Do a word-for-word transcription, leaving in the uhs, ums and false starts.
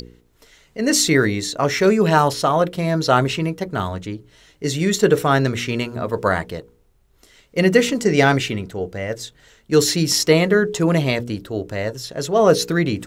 In this series, I'll show you how SolidCAM's iMachining technology is used to define the machining of a bracket. In addition to the iMachining toolpaths, you'll see standard two and a half D toolpaths as well as three D